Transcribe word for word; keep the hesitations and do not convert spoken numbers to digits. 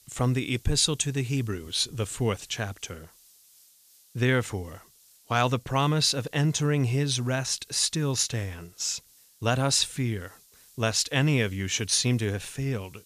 From the Epistle to the Hebrews, the fourth chapter. Therefore, while the promise of entering his rest still stands, let us fear, lest any of you should seem to have failed